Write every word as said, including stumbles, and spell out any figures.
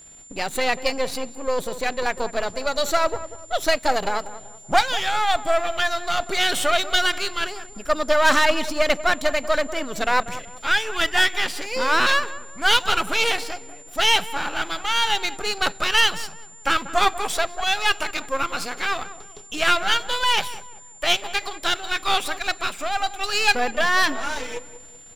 ya sea aquí en el círculo social de la cooperativa Dos Aguas o cerca de Rato. Bueno, yo por lo menos no pienso irme de aquí, María. ¿Y cómo te vas a ir si eres parte del colectivo, Serapi? Ay, ¿verdad que sí? ¿Ah? No, pero fíjese, Fefa, la mamá de mi prima Esperanza, tampoco se mueve hasta que el programa se acaba. Y hablando de eso, tengo que contarle una cosa que le pasó el otro día. ¿Verdad? Ay.